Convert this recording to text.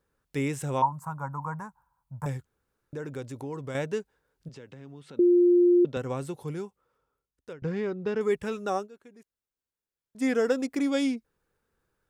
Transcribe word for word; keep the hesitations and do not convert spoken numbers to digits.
तेज़ हवाउनि सां गॾोगॾु दहिकंदड़ गजगोड़ बैदि जॾहिं मूं संदसि जो दरवाज़ो खोलियो, तॾहिं अंदरि वेठल नांग खे ॾिसी मुंहिंजी रड़ि निकिरी वेई।